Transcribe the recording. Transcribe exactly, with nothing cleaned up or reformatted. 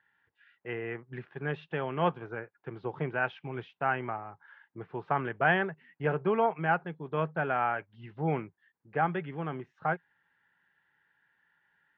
לפני שתי עונות, ואתם זוכרים, זה היה שמונה שתיים המפורסם לביירן, ירדו לו מעט נקודות על הגיוון, גם בגיוון המשחק,